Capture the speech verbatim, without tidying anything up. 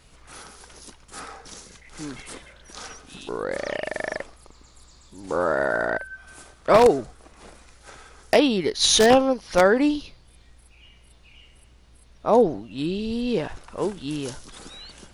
Brrrr. Brrrr. Oh! Eight at seven thirty? Oh yeah. Oh yeah.